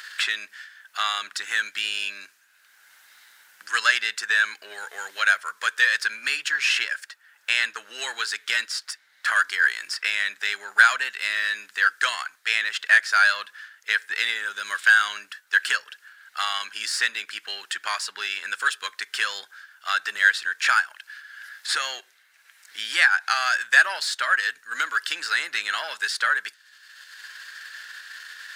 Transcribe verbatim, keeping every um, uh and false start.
um, to him being related to them or, or whatever. But there, it's a major shift, and the war was against Targaryens, and they were routed, and they're gone, banished, exiled. If any of them are found, they're killed. Um, he's sending people to possibly, in the first book, to kill uh, Daenerys and her child. So, yeah, uh, that all started. Remember, King's Landing and all of this started because